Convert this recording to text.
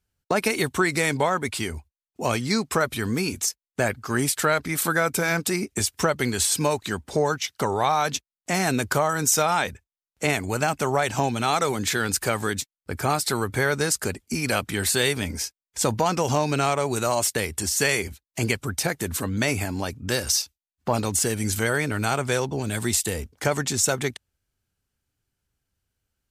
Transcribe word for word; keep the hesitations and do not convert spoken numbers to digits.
Like at your pregame barbecue. While you prep your meats, that grease trap you forgot to empty is prepping to smoke your porch, garage, and the car inside. And without the right home and auto insurance coverage, the cost to repair this could eat up your savings. So bundle home and auto with Allstate to save and get protected from mayhem like this. Bundled savings variant are not available in every state. Coverage is subject